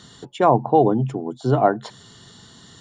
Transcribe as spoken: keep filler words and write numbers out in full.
教科文组织而成。